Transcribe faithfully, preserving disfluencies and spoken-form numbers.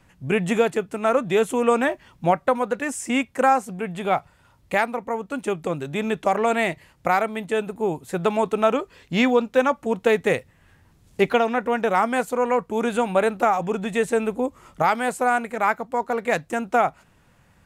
బ్రిడ్జిగా చెప్తున్నారు. దేశంలోనే మొట్టమొదటి సీ క్రాస్ బ్రిడ్జిగా కేంద్ర ప్రభుత్వం చెబుతోంది. దీన్ని త్వరలోనే ప్రారంభించేందుకు సిద్ధమవుతున్నారు. ఈ వంతెన పూర్తయితే ఇక్కడ ఉన్నటువంటి రామేశ్వరంలో టూరిజం మరింత అభివృద్ధి చేసేందుకు, రామేశ్వరానికి రాకపోకలకి అత్యంత